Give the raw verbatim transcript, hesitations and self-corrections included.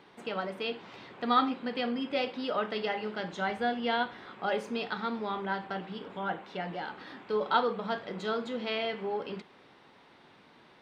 इसके हवाले से तमाम हिकमत अमली तय की और तैयारियों का जायज़ा लिया और इसमें अहम मामलात पर भी गौर किया गया। तो अब बहुत जल्द जो है वो